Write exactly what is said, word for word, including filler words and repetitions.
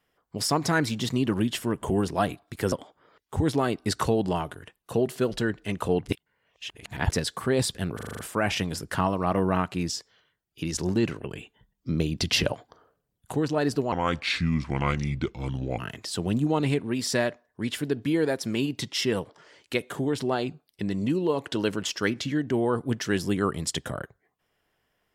Well, sometimes you just need to reach for a Coors Light because Coors Light is cold lagered, cold filtered, and cold. It's as crisp and refreshing as the Colorado Rockies. It is literally made to chill. Coors Light is the one I choose when I need to unwind. So when you want to hit reset, reach for the beer that's made to chill. Get Coors Light in the new look delivered straight to your door with Drizzly or Instacart.